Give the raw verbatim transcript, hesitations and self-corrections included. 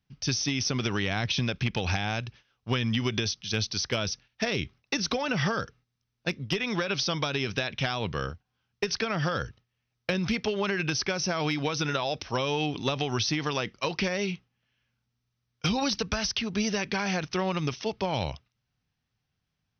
to see some of the reaction that people had when you would just, just discuss, hey, it's going to hurt. Like getting rid of somebody of that caliber, it's going to hurt. And people wanted to discuss how he wasn't an all-pro level receiver. Like, okay, who was the best Q B that guy had throwing him the football?